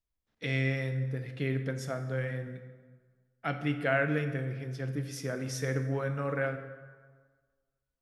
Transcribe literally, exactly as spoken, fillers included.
En- tenés que ir pensando en aplicar la inteligencia artificial y ser bueno realmente